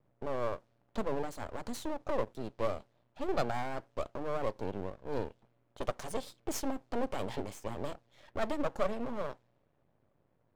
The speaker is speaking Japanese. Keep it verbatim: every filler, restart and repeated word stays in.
もう多分皆さん私の声を聞いて変だなーって思われているようにちょっと風邪ひいてしまったみたいなんですよね。まあでもこれも